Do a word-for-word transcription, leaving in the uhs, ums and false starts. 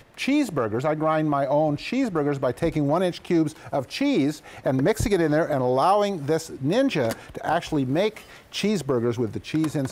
cheeseburgers. I grind my own cheeseburgers by taking one inch cubes of cheese and mixing it in there and allowing this Ninja to actually make cheeseburgers with the cheese inside.